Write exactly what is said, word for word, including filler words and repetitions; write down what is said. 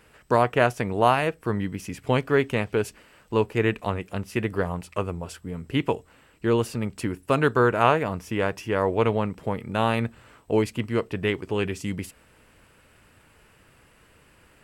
broadcasting live from U B C's Point Grey campus, located on the unceded grounds of the Musqueam people. You're listening to Thunderbird Eye on C I T R one oh one point nine. Always keep you up to date with the latest U B C